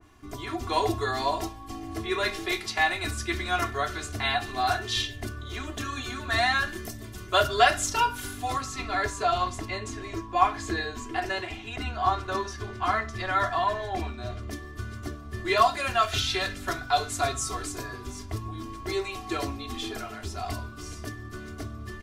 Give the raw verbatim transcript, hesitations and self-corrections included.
You go, girl. Feel like fake tanning and skipping out on breakfast and lunch? You do you, man. But let's stop forcing ourselves into these boxes and then hating on those who aren't in our own. We all get enough shit from outside sources. We really don't need to shit on ourselves.